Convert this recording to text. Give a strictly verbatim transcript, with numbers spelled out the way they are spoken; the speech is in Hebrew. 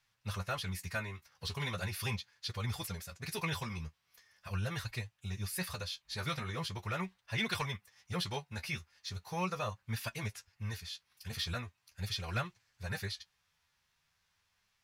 נחלתם של מיסטיקנים, או של כל מיני מדעני פרינג' שפועלים מחוץ לממסד. בקיצור, כל מיני חולמים. העולם מחכה ליוסף חדש, שיביא אותנו ליום שבו כולנו היינו כחולמים. יום שבו נכיר שבכל דבר מפעמת נפש. הנפש שלנו, הנפש של העולם, והנפש